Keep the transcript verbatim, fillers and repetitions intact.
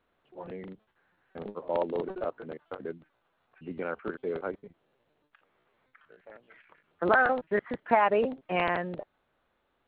morning, and we're all loaded up and excited to begin our first day of hiking. Hello, this is Patty, and